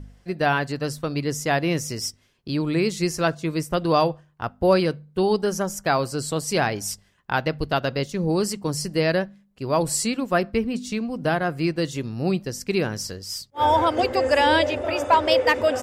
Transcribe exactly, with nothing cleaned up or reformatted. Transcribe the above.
das famílias cearenses e o Legislativo Estadual apoia todas as causas sociais. A deputada Beth Rose considera que o auxílio vai permitir mudar a vida de muitas crianças. Uma honra muito grande, principalmente na condição